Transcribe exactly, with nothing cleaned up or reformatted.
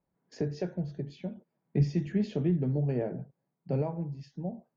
Cette circonscription est située sur l'île de Montréal, dans l'arrondissement